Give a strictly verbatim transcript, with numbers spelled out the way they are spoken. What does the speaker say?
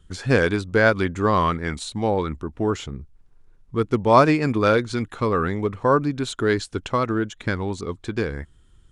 His head is badly drawn and small in proportion, but the body and legs and coloring would hardly disgrace the Totteridge kennels of today.